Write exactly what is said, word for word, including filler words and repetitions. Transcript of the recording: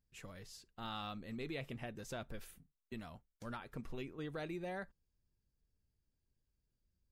choice. Um, and maybe I can head this up if, you know, we're not completely ready there.